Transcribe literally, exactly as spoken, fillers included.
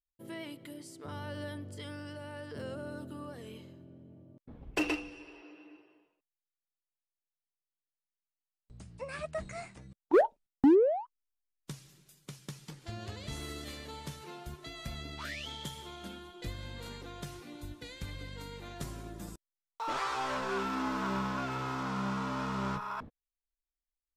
Fake a smile until I look away. Naruto-kun.